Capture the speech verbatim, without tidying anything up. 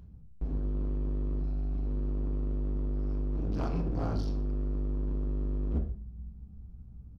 Донбасс.